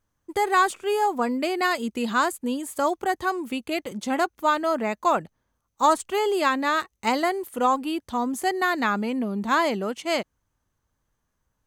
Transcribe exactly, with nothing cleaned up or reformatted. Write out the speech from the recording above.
આંતરરાષ્ટ્રીય વન ડેના ઇતિહાસની સૌપ્રથમ વિકેટ ઝડપવાનો રેકોર્ડ ઓસ્ટ્રેલિયાના એલન ફ્રોગી થોમ્પસનના નામે નોંધાયેલો છે.